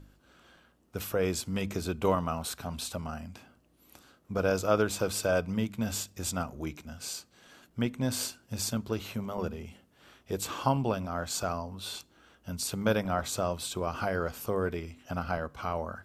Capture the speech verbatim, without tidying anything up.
the phrase meek as a dormouse comes to mind. But as others have said, meekness is not weakness. Meekness is simply humility. It's humbling ourselves and submitting ourselves to a higher authority and a higher power.